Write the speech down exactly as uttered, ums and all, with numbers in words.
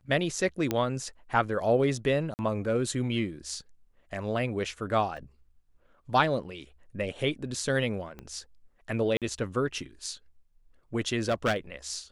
Many sickly ones have there always been among those who muse and languish for God. Violently they hate the discerning ones, and the latest of virtues, which is uprightness.